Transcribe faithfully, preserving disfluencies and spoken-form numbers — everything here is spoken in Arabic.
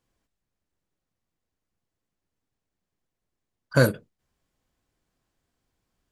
حلو.